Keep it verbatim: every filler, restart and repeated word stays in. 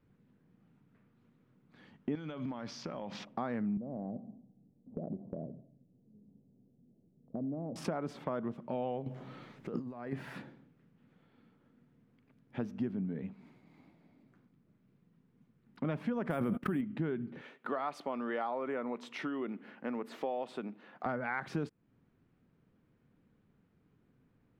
In and of myself, I am not satisfied. I'm not satisfied with all that life has given me. And I feel like I have a pretty good grasp on reality, on what's true and, and what's false, and I have access